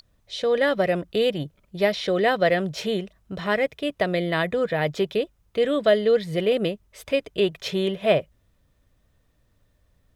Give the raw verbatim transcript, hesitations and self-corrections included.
शोलावरम एरी या शोलावरम झील भारत के तमिलनाडु राज्य के तिरुवल्लुर ज़िले में स्थित एक झील है।